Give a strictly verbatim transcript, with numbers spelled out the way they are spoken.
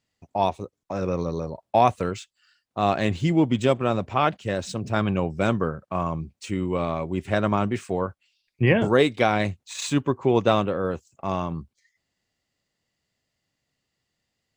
author, authors. Uh, and he will be jumping on the podcast sometime in November. Um, to uh, we've had him on before. Yeah, great guy, super cool, down to earth. Um,